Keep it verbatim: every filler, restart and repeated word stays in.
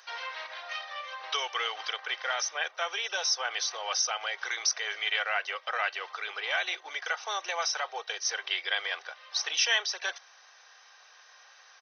Доброе утро, прекрасная Таврида. С вами снова самое крымское в мире радио, радио Крым Реалии. У микрофона для вас работает Сергей Громенко. Встречаемся как...